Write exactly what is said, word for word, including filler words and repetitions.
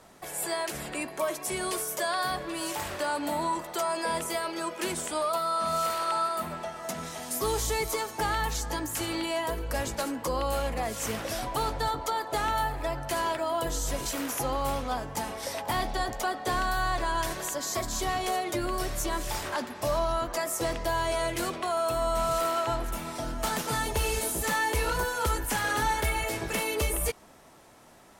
И почти устами тому, кто на землю пришел. Слушайте в каждом селе, в каждом городе, будто подарок дороже, чем золото. Этот подарок, сошедшая людям от Бога святая любовь. Поклонись царю, царь, принеси.